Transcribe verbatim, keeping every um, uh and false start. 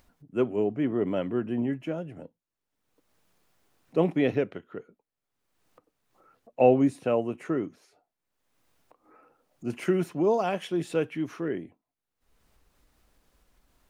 that will be remembered in your judgment. Don't be a hypocrite. Always tell the truth. The truth will actually set you free.